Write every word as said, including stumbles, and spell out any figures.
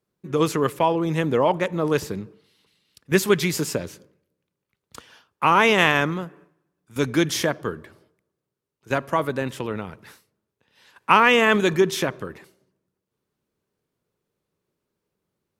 those who are following him, they're all getting a listen. This is what Jesus says. I am the good shepherd. Is that providential or not? I am the good shepherd.